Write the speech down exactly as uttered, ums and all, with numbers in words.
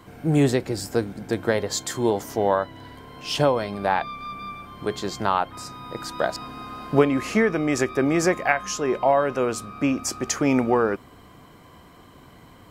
music is the, the greatest tool for showing that which is not expressed. When you hear the music, the music actually are those beats between words.